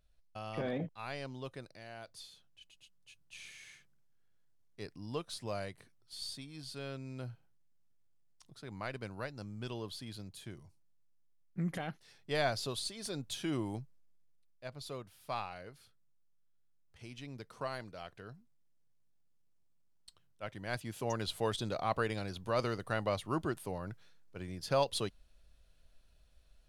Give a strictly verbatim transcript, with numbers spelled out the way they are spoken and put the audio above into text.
Um, okay. I am looking at, it looks like season, looks like it might have been right in the middle of season two. Okay. Yeah, so season two, episode five, Paging the Crime Doctor. Doctor Matthew Thorne is forced into operating on his brother, the crime boss Rupert Thorne, but he needs help, so he